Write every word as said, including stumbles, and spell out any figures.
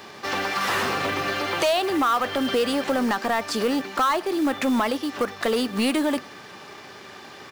தேனி மாவட்டம் பெரியகுளம் நகராட்சியில் காய்கறி மற்றும் மளிகை பொருட்களை வீடுகளுக்கு